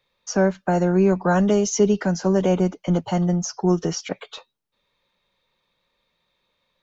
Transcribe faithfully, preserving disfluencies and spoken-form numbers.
served by the Rio Grande City Consolidated Independent School District.